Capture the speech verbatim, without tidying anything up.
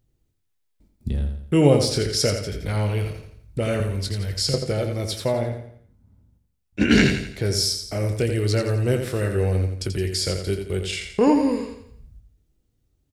Yeah. Who wants to accept it? Now, you know, not everyone's going to accept that, and that's fine. Because I don't think it was ever meant for everyone to be accepted, which